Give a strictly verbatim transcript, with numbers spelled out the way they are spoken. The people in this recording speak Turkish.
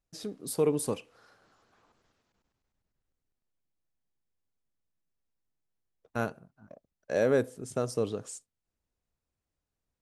Şimdi sorumu sor. Ha, evet sen soracaksın.